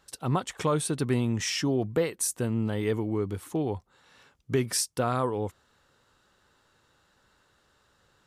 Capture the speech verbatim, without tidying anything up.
are much closer to being sure bets than they ever were before. Big Star or